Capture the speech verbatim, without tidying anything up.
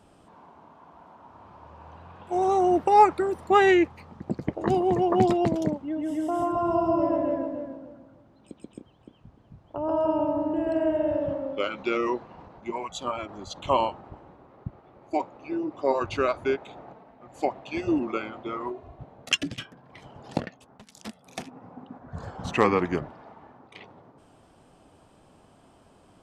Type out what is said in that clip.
Oh, fuck, earthquake! Oh, you, you fallen! Oh, no! Lando, your time has come. Fuck you, car traffic. And fuck you, Lando. Let's try that again.